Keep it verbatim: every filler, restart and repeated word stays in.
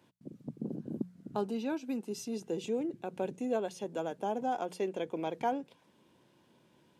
El dijous vint-i-sis de juny, a partir de les set de la tarda, el Centre Comarcal